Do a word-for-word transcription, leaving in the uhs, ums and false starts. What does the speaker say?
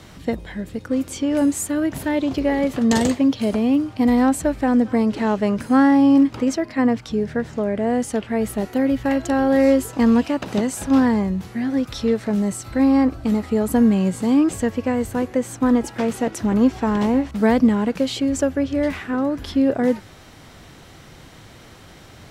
Fit perfectly too. I'm so excited, you guys. I'm not even kidding. And I also found the brand Calvin Klein. These are kind of cute for Florida, so priced at thirty-five dollars. And look at this one. Really cute from this brand, and it feels amazing. So if you guys like this one, it's priced at twenty-five dollars. Red Nautica shoes over here. How cute are